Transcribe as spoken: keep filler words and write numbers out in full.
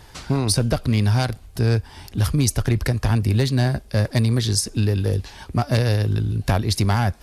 مم. صدقني نهار الخميس تقريبا كانت عندي لجنه اني مجلس نتاع الاجتماعات